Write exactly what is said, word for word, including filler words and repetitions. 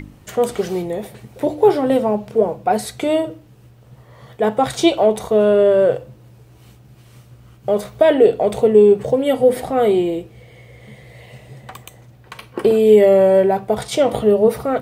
Je pense que je mets neuf. Pourquoi j'enlève un point? Parce que la partie entre... Euh, entre, pas le, entre le premier refrain et... Et euh, la partie entre le refrain